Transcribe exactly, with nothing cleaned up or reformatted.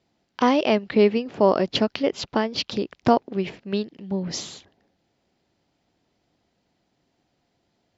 I am craving for a Chocolate Sponge Cake Topped with Mint Mousse